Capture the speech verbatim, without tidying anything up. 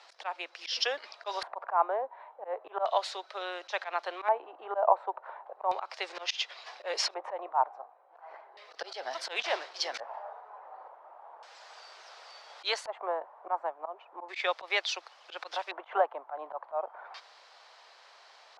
w trawie piszczy, kogo spotkamy, ile osób czeka na ten maj i ile osób tą aktywność sobie ceni bardzo. To idziemy. No co, idziemy? Idziemy. Jesteśmy na zewnątrz. Mówi się o powietrzu, że potrafi być lekiem, pani doktor.